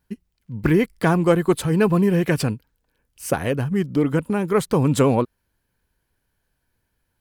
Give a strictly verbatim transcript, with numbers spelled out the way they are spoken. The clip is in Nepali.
ब्रेक काम गरेको छैन भनिरहेका छन्। सायद हामी दुर्घटनाग्रस्त हुन्छौँ होला।